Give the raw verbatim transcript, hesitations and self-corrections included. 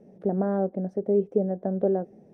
inflamado, que no se te distienda tanto la